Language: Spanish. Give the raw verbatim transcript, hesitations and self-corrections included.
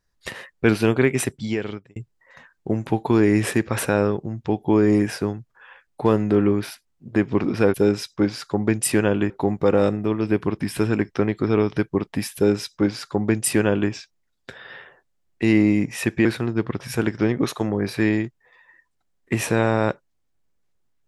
Pero ¿usted no cree que se pierde un poco de ese pasado, un poco de eso, cuando los deportistas pues convencionales, comparando los deportistas electrónicos a los deportistas pues convencionales, eh, se pierde son los deportistas electrónicos como ese, esa